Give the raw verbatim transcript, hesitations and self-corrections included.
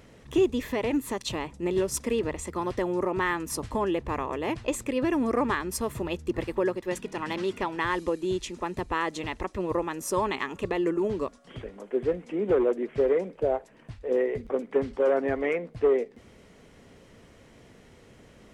Che differenza c'è nello scrivere, secondo te, un romanzo con le parole e scrivere un romanzo a fumetti? Perché quello che tu hai scritto non è mica un albo di cinquanta pagine, è proprio un romanzone, anche bello lungo. Sei molto gentile, la differenza è contemporaneamente